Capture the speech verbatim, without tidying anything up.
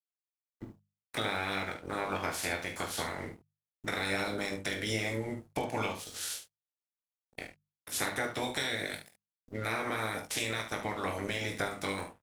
Claro, no, los asiáticos son realmente bien populosos. Eh, Saca tú que nada más China está por los mil y tantos